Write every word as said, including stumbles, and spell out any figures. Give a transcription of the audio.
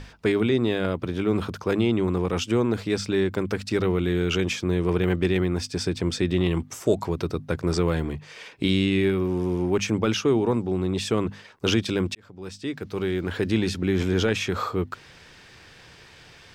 появление определенных отклонений у новорожденных, если контактировали женщины во время беременности с этим соединением, ПФОК вот этот так называемый. И очень большой урон был нанесен жителям тех областей, которые находились в близлежащих к